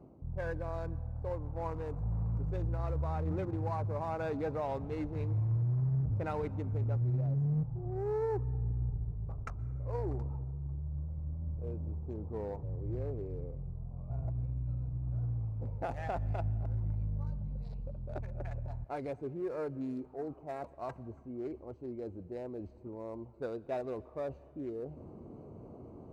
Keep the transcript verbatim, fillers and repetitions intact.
Paragon, Sword Performance, Precision Auto Body, Liberty Watch, or Honda. You guys are all amazing. Cannot wait to get the thing done for you guys. Woo! Oh, this is too cool. We are here. Alright guys, so here are the old caps off of the C eight. I want to show you guys the damage to them. So it's got a little crush here.